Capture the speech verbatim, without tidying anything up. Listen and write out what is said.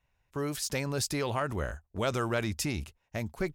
Proof stainless steel hardware, weather-ready teak, and quick